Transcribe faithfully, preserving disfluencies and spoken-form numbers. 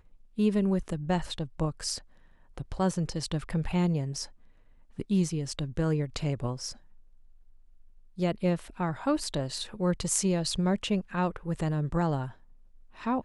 even with the best of books, the pleasantest of companions, the easiest of billiard tables. Yet if our hostess were to see us marching out with an umbrella, how